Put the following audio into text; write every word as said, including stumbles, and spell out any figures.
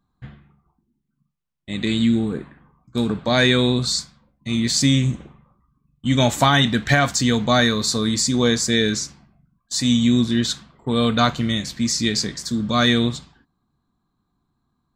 and then you would go to BIOS, and you see you're gonna find the path to your BIOS. So you see where it says C users, Quell documents, P C S X two BIOS.